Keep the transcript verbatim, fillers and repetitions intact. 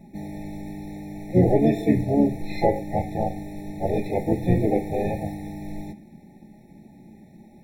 Vous renaissez-vous chaque matin avec la beauté de la terre?